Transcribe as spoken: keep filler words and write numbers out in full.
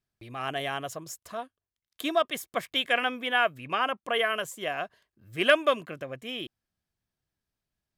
विमानयानसंस्था किमपि स्पष्टीकरणं विना विमानप्रयाणस्य विलम्बं कृतवती।